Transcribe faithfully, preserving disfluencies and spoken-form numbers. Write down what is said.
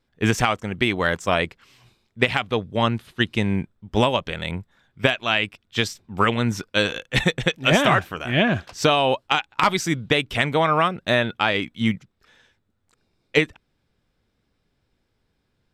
Is this how it's going to be? Where it's like they have the one freaking blow up inning that like just ruins a, a yeah, start for them. Yeah. So uh, obviously they can go on a run, and I you it.